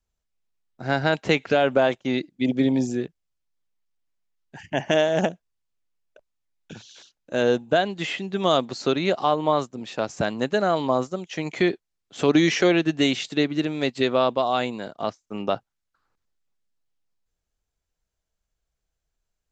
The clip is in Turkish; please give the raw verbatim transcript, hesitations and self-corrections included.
Haha, tekrar belki birbirimizi. Ee, Ben düşündüm abi, bu soruyu almazdım şahsen. Neden almazdım? Çünkü soruyu şöyle de değiştirebilirim ve cevabı aynı aslında.